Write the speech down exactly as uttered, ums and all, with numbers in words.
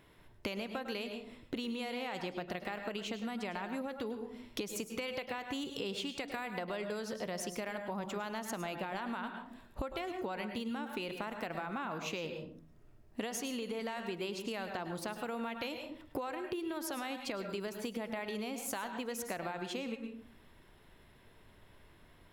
તેને પગલે પ્રીમિયરે આજે પત્રકાર પરિષદમાં જણાવ્યું હતું કે સિત્તેર ટકાથી એંશી ટકા ડબલ ડોઝ રસીકરણ પહોંચવાના સમયગાળામાં હોટેલ ક્વોરન્ટીનમાં ફેરફાર કરવામાં આવશે. રસી લીધેલા વિદેશથી આવતા મુસાફરો માટે ક્વોરન્ટીનનો સમય ચૌદ દિવસથી ઘટાડીને સાત દિવસ કરવા વિશે